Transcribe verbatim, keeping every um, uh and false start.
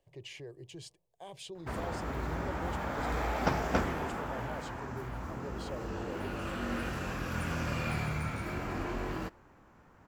Get share. It just absolutely fascinating. One of the most people from my house are going to be on the other side of the road.